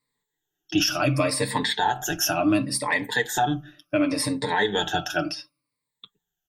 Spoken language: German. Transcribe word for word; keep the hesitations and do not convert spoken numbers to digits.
Die Schreibweise von Staatsexamen ist einprägsam, wenn man es in drei Wörter trennt.